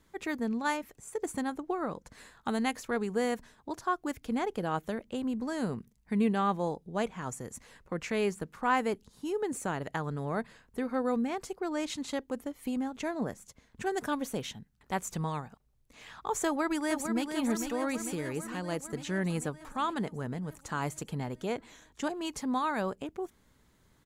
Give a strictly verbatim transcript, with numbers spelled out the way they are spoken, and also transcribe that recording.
larger-than-life citizen of the world. On the next Where We Live, we'll talk with Connecticut author Amy Bloom. Her new novel, White Houses, portrays the private, human side of Eleanor through her romantic relationship with a female journalist. Join the conversation. That's tomorrow. Also, Where We Live's Where Making We Live, Her Story live, series live, highlights live, the journeys live, of prominent women with ties to Connecticut. Join me tomorrow, April